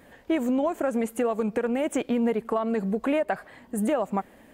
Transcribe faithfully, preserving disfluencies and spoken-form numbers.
и вновь разместила в интернете и на рекламных буклетах, сделав